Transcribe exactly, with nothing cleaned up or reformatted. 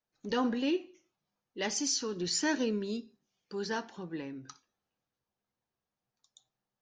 D'emblée, la cession de Saint-Rémy posa problème.